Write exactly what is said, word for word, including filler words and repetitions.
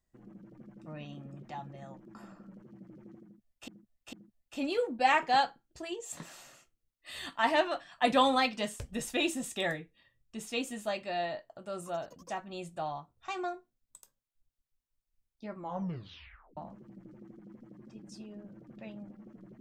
Bring the milk. Can, can, can you back up, please? I have. A, I don't like this. This face is scary. This face is like a those uh, Japanese doll. Hi, mom. Your mom. Did you bring